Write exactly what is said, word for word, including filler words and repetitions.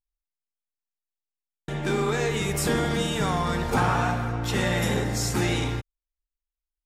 The way you turn me on, I can't sleep.